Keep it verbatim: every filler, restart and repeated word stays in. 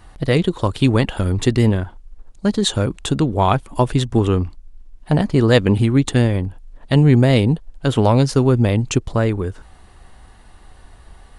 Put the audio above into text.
At eight o'clock he went home to dinner, let us hope to the wife of his bosom, and at eleven he returned, and remained as long as there were men to play with.